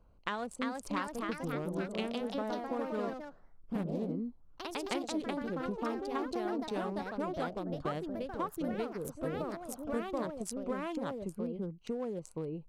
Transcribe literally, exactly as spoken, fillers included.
Allison's task with the door was answered by a poor girl. Come in. And she entered to find Captain Jones curled up on the bed, talking vigorously. Her father sprang up to greet her joyously.